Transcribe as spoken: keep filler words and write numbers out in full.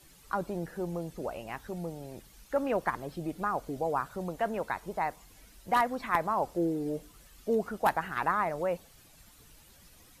เอาจริงคือมึงสวยอย่างเงี้ยคือมึงก็มีโอกาสในชีวิตมากกว่ากูป่าววะคือมึงก็มีโอกาสที่จะได้ผู้ชายมากกว่ากูกูคือกว่าจะหาได้นะเว้ย